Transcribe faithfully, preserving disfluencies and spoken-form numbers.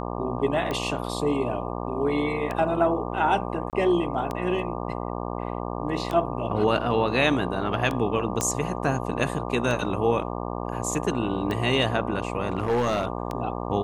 وبناء الشخصية. وأنا لو قعدت أتكلم عن إيرين مش هفضل. هو هو جامد، انا بحبه برضه، بس في حته في الاخر كده اللي هو حسيت النهايه هبله شويه، اللي هو لا هو